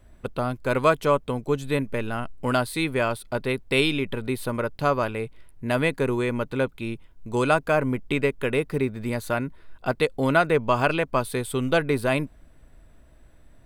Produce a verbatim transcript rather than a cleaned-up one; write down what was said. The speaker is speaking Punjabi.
ਔਰਤਾਂ ਕਰਵਾ ਚੌਥ ਤੋਂ ਕੁਝ ਦਿਨ ਪਹਿਲਾਂ ਉਣਾਸੀ ਵਿਆਸ ਅਤੇ ਤੇਈ ਲੀਟਰ ਦੀ ਸਮਰੱਥਾ ਵਾਲੇ ਨਵੇਂ ਕਰੂਏ ਮਤਲਬ ਕਿ ਗੋਲਾਕਾਰ ਮਿੱਟੀ ਦੇ ਘੜੇ ਖਰੀਦਦੀਆਂ ਸਨ ਅਤੇ ਉਨ੍ਹਾਂ ਦੇ ਬਾਹਰਲੇ ਪਾਸੇ ਸੁੰਦਰ ਡਿਜ਼ਾਈਨ